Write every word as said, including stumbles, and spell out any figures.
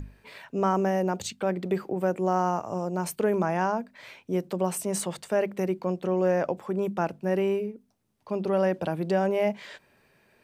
Máme například, kdybych uvedla nástroj Maják, je to vlastně software, který kontroluje obchodní partnery, kontroluje je pravidelně.